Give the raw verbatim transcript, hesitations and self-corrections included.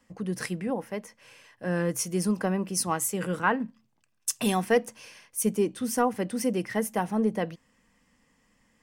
beaucoup de tribus, en fait. Euh, c'est des zones quand même qui sont assez rurales. Et en fait, c'était tout ça, en fait, tous ces décrets, c'était afin d'établir